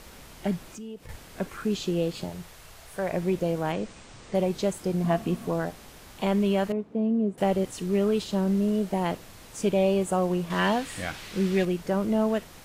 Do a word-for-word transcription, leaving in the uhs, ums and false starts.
a deep appreciation for everyday life that I just didn't have before. And the other thing is that it's really shown me that today is all we have. Yeah. We really don't know what